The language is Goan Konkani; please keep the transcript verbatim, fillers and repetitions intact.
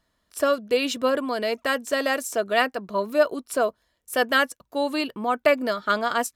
उत्सव देशभर मनयतात जाल्यार सगळ्यांत भव्य उत्सव सदांच कोव्हिल मॉंटॅग्न हांगा आसता.